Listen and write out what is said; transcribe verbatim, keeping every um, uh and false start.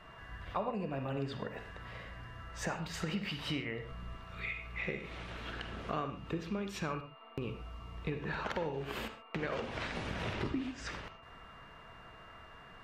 I want to get my money's worth. So I'm just leaving here. Okay, hey, um, this might sound in, oh, no, please.